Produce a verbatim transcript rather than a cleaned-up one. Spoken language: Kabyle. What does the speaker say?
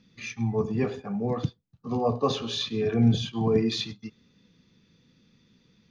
Ikcem udyab tamurt, d waṭas ussirem s wayes i d-ikfa.